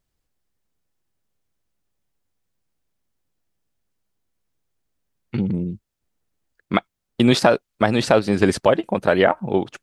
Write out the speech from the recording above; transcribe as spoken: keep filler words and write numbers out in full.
Uhum. Ma- E no, esta- mas nos Estados Unidos eles podem contrariar? Ou, tipo,